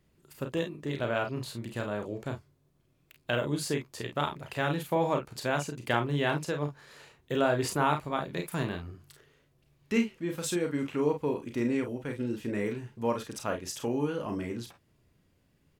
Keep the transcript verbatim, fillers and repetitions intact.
For den del af verden, som vi kalder Europa, er der udsigt til et varmt og kærligt forhold på tværs af de gamle jerntæpper, eller er vi snarere på vej væk fra hinanden? Det vi forsøger at blive klogere på i denne Europa-akademiet finale, hvor der skal trækkes tråde og males